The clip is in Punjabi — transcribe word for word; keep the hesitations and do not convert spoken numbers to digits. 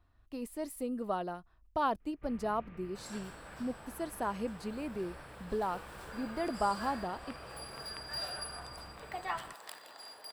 ਕੇਸਰ ਸਿੰਘ ਵਾਲਾ ਭਾਰਤੀ ਪੰਜਾਬ ਦੇ ਸ਼੍ਰੀ ਮੁਕਤਸਰ ਸਾਹਿਬ ਜ਼ਿਲ੍ਹੇ ਦੇ ਬਲਾਕ ਗਿੱਦੜਬਾਹਾ ਦਾ ਇੱਕ